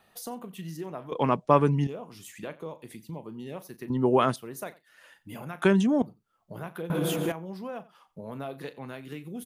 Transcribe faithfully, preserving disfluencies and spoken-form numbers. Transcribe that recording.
Sans, comme tu disais, on n'a on a pas Von Miller, je suis d'accord, effectivement, Von Miller, c'était le numéro un sur les sacs. Mais on a quand même du monde. On a quand même de super bons joueurs. On a, on a Greg Rousseau,